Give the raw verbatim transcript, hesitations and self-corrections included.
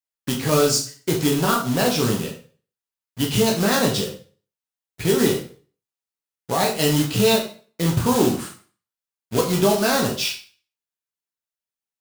Because if you're not measuring it, you can't manage it, period, right? And you can't improve what you don't manage.